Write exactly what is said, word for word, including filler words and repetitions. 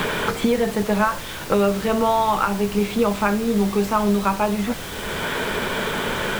et cetera. Euh, vraiment avec les filles en famille, donc ça on n'aura pas du tout.